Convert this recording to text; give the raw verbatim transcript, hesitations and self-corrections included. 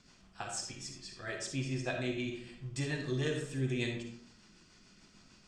uh, species, right? Species that maybe didn't live through the